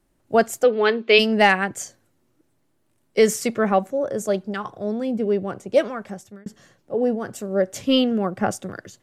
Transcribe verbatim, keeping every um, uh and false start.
what's the one thing that is super helpful is like not only do we want to get more customers, but we want to retain more customers.